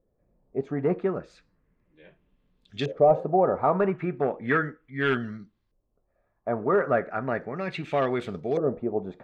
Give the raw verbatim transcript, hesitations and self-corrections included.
It's ridiculous. Yeah. Just cross the border. How many people you're you're and we're like I'm like we're not too far away from the border, and people just